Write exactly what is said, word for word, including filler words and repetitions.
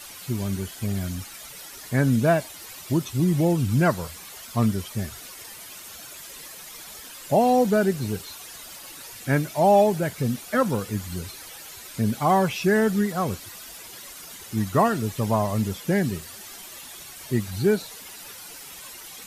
to understand, and that which we will never understand. All that exists, and all that can ever exist in our shared reality, regardless of our understanding, exists